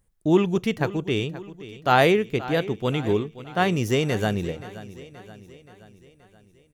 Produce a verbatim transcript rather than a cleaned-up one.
ঊল গুঠি থাকোঁতেই তাইৰ কেতিয়া টোপনি গল তাই নিজেই নেজানিলে